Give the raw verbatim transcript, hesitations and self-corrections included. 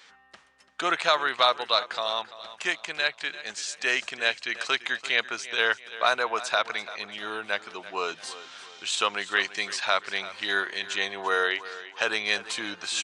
Go to Calvary Bible dot com, get connected and stay connected. Click your campus there. Find out what's happening in your neck of the woods. There's so many great things happening here in January, heading into the